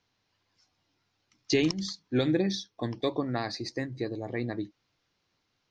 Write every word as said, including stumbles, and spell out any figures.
James, Londres, contó con la asistencia de la reina Victoria.